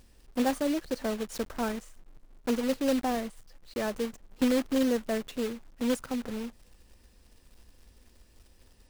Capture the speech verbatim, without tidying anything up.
and as I looked at her with surprise, and a little embarrassed, she added, "He made me live there too, in his company."